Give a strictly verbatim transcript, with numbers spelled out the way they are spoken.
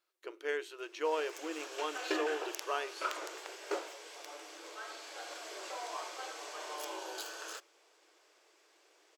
compares to the joy of winning one soul to Christ.